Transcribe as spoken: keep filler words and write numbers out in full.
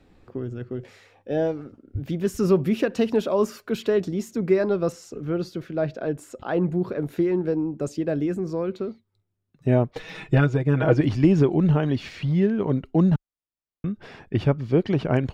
Cool, sehr cool. Äh, wie bist du so büchertechnisch aufgestellt? Liest du gerne? Was würdest du vielleicht als ein Buch empfehlen, wenn das jeder lesen sollte? Ja, ja, sehr gerne. Also ich lese unheimlich viel und unheimlich. Ich habe wirklich ein